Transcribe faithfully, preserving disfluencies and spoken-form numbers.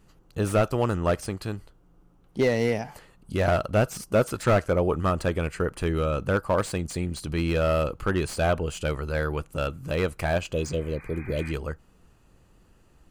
Is that the one in Lexington? Yeah, yeah. Yeah, that's that's a track that I wouldn't mind taking a trip to. Uh, their car scene seems to be uh, pretty established over there. With uh, they have cash days over there pretty regular.